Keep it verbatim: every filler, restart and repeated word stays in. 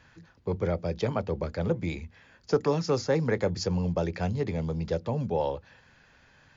Beberapa jam atau bahkan lebih, setelah selesai mereka bisa mengembalikannya dengan memijat tombol.